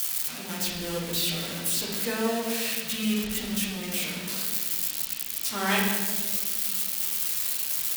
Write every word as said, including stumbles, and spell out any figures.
That's real reassurance. So go deep into nature. All right?